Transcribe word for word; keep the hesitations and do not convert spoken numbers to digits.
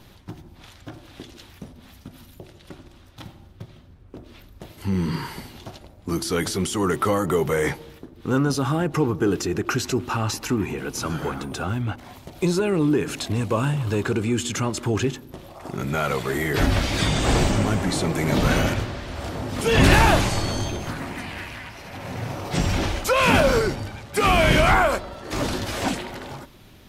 Hmm. Looks like some sort of cargo bay. Then there's a high probability the crystal passed through here at some point in time. Is there a lift nearby they could have used to transport it? Not over here. There might be something up ahead.